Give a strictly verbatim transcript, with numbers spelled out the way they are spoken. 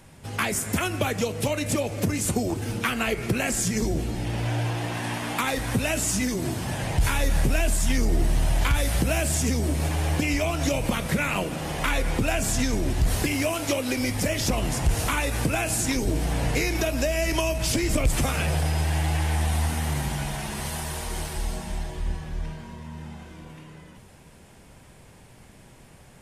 I stand by the authority of priesthood and I bless you. I bless you. I bless you. I bless you beyond your background. I bless you beyond your limitations. I bless you in the name of Jesus Christ.